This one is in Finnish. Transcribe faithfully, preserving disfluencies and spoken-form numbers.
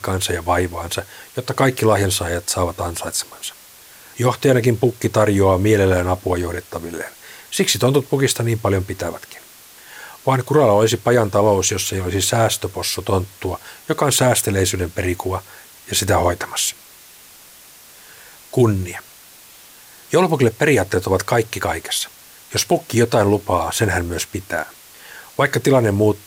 kanssa ja vaivaansa, jotta kaikki lahjansaajat saavat ansaitsemansa. Johtajanakin pukki tarjoaa mielellään apua johdettavilleen. Siksi tontut pukista niin paljon pitävätkin. Vaan kuralla olisi pajan talous, jossa ei olisi säästöpossu tonttua, joka on säästeleisyyden perikuva ja sitä hoitamassa. Kunnia. Joulupukille periaatteet ovat kaikki kaikessa. Jos pukki jotain lupaa, sen hän myös pitää. Vaikka tilanne muuttuu